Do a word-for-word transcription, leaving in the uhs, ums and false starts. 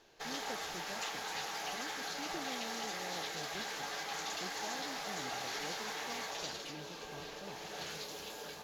Perfect projection. But after keeping the line rail for a distance, we saw the end of a broken stretch deck near the top edge.